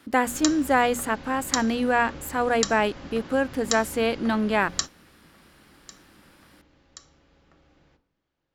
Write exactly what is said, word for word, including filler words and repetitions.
दासिम जाय साफा सानैवा सावरायबाय बेफोर थोजासे नंया।